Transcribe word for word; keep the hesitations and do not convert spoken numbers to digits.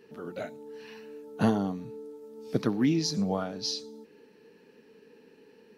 ever done. Um, but the reason was